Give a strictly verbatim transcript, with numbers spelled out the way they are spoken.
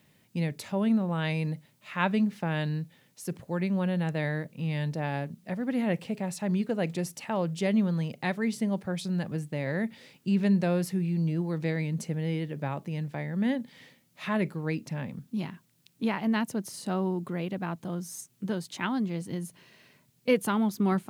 you know, towing the line, having fun, supporting one another. And uh, everybody had a kick-ass time. You could like just tell genuinely every single person that was there, even those who you knew were very intimidated about the environment, had a great time. Yeah. Yeah. And that's what's so great about those, those challenges is it's almost more